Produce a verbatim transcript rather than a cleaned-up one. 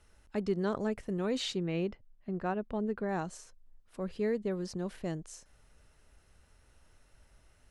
I did not like the noise she made, and got up on the grass, for here there was no fence.